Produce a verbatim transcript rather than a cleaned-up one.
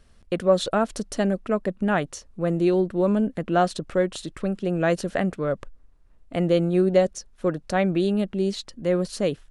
It was after ten o'clock at night when the old woman at last approached the twinkling lights of Antwerp, and they knew that, for the time being at least, they were safe.